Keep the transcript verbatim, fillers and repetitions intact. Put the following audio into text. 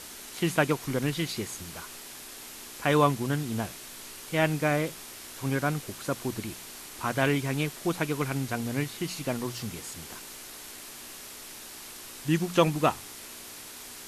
실사격 훈련을 실시했습니다. 타이완군은 이날 해안가의 격렬한 곡사포들이 바다를 향해 포사격을 하는 장면을 실시간으로 중계했습니다. 미국 정부가